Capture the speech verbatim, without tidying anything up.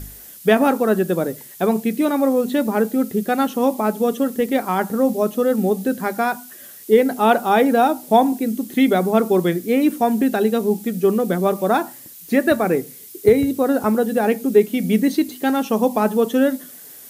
ব্যবহার করা যেতে পারে। এবং তৃতীয় নম্বর বলছে ভারতীয় ঠিকানা সহ পাঁচ বছর থেকে আঠেরো বছরের মধ্যে থাকা এনআরআইরা ফর্ম কিন্তু থ্রি ব্যবহার করবেন। এই ফর্মটি তালিকাভুক্তির জন্য ব্যবহার করা যেতে পারে। এই পরে আমরা যদি আরেকটু দেখি, বিদেশি ঠিকানা সহ পাঁচ বছরের